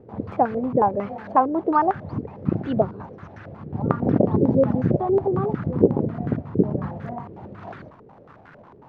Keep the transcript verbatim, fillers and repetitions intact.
चांगली जागा आहे. सांगू तुम्हाला, ती बघा जे दिसतं ना तुम्हाला